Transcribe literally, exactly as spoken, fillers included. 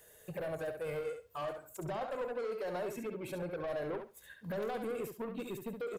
कराना चाहते हैं और ज्यादातर लोगों को ये कहना है, इसीलिए एडमिशन नहीं करवा रहे हैं लोग। गंगा जी स्कूल की स्थिति तो